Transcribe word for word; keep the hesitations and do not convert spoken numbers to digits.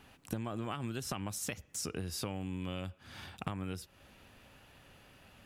De, de använder samma sätt som uh, användes